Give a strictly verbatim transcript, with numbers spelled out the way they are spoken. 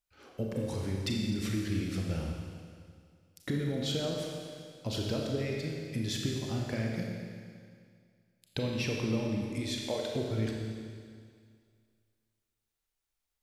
Op ongeveer tien uur vliegen hier vandaan. Kunnen we onszelf, als we dat weten, in de spiegel aankijken? Tony Chocolonely is ooit opgericht